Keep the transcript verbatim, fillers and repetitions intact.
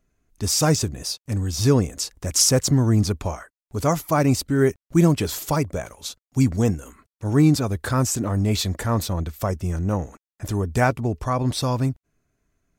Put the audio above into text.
Decisiveness and resilience that sets Marines apart. With our fighting spirit, we don't just fight battles, we win them. Marines are the constant our nation counts on to fight the unknown. And through adaptable problem solving,